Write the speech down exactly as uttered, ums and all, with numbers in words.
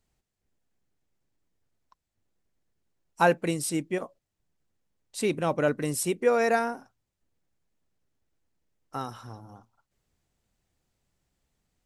Al principio, sí, no, pero al principio era, ajá,